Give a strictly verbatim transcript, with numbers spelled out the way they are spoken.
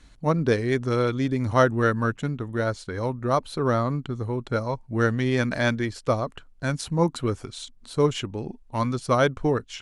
One day, the leading hardware merchant of Grassdale drops around to the hotel where me and Andy stopped and smokes with us, sociable, on the side porch.